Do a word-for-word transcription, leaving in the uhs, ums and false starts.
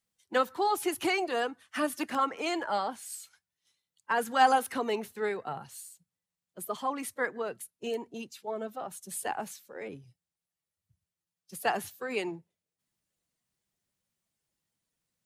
Now, of course, his kingdom has to come in us as well as coming through us, as the Holy Spirit works in each one of us to set us free, to set us free and